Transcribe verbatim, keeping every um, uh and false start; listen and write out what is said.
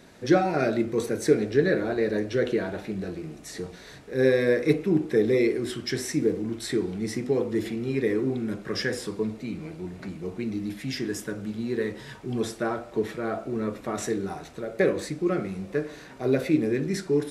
Già l'impostazione generale era già chiara fin dall'inizio eh, e tutte le successive evoluzioni si può definire un processo continuo evolutivo, quindi difficile stabilire uno stacco fra una fase e l'altra, però sicuramente alla fine del discorso